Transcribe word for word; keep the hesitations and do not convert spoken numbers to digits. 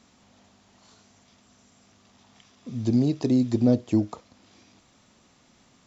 дмитрий гнатюк